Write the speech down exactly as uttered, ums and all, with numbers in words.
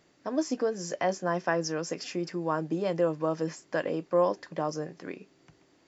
Number Sequence is S nine five zero six three two one B and date of birth is third April two thousand and three